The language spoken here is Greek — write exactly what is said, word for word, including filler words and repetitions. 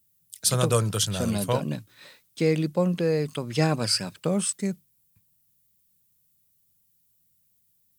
Στον το, Αντώνη το συνάδελφο. Αντώνη, ναι. Και λοιπόν το, το διάβασε αυτός και